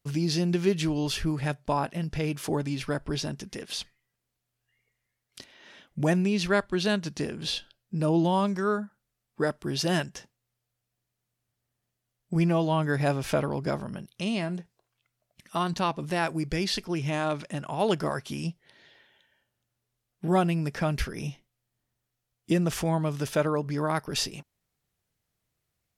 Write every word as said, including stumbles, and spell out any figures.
of these individuals who have bought and paid for these representatives. When these representatives no longer represent, we no longer have a federal government. And on top of that, we basically have an oligarchy running the country in the form of the federal bureaucracy.